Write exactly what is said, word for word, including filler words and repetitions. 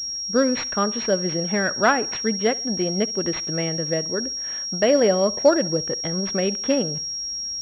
Bruce, conscious of his inherent rights, rejected the iniquitous demand of Edward. Baliol accorded with it, and was made king.